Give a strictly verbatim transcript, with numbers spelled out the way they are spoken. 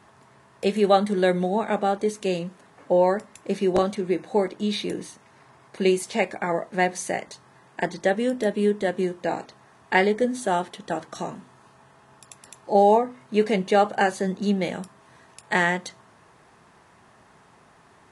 If you want to learn more about this game, or if you want to report issues, please check our website at w w w dot elegantsoft dot com. Or you can drop us an email at